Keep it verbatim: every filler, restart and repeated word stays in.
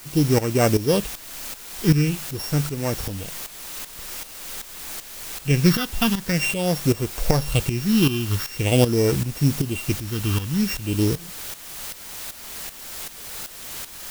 profiter du regard des autres, et de simplement être moi. Donc déjà prendre conscience de ces trois stratégies, et c'est vraiment le, l'utilité de cet épisode d'aujourd'hui, c'est de le